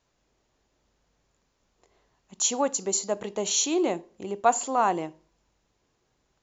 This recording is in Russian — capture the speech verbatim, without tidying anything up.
а чего тебя сюда притащили или послали